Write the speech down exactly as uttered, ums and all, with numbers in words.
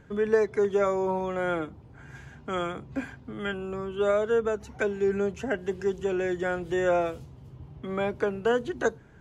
भी लेके जाओ हुण मैनू सारे बस कल्ली नूं छड्ड के चले जांदे आ मैं कंधा च टक